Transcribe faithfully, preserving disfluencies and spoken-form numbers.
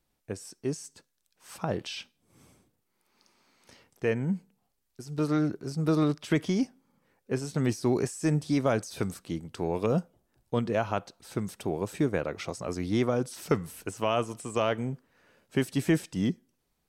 Es ist falsch. Denn es ist ein bisschen, ist ein bisschen tricky. Es ist nämlich so, es sind jeweils fünf Gegentore und er hat fünf Tore für Werder geschossen. Also jeweils fünf. Es war sozusagen fifty fifty.